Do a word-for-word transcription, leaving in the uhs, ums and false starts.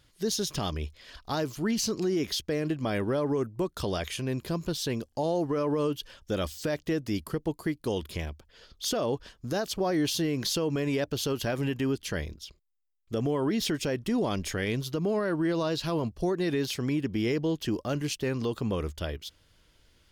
This is Tommy. I've recently expanded my railroad book collection encompassing all railroads that affected the Cripple Creek Gold Camp. So that's why you're seeing so many episodes having to do with trains. The more research I do on trains, the more I realize how important it is for me to be able to understand locomotive types.